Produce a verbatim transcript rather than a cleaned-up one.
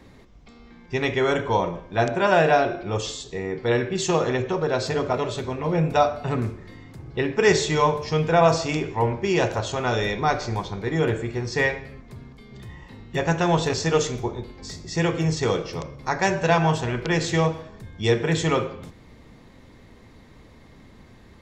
tiene que ver con... La entrada era los... Eh, pero el piso, el stop era cero catorce con noventa. El precio, yo entraba si rompía esta zona de máximos anteriores, fíjense. Y acá estamos en cero quince ocho. Acá entramos en el precio y el precio lo...